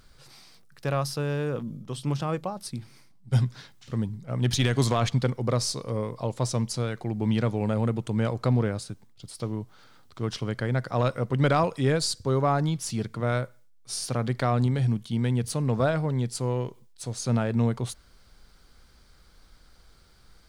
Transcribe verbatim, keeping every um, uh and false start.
která se dost možná vyplácí. Promiň, mně přijde jako zvláštní ten obraz uh, alfa samce jako Lubomíra Volného nebo Tomia Okamury, já si představuju takového člověka jinak. Ale uh, pojďme dál, je spojování církve s radikálními hnutími něco nového, něco, co se najednou jako